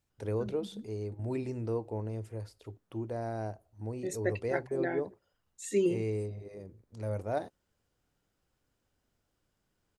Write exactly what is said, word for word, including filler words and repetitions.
entre otros, Ujú. eh, muy lindo, con una infraestructura muy europea, creo Espectacular. yo. Sí, Eh, la verdad,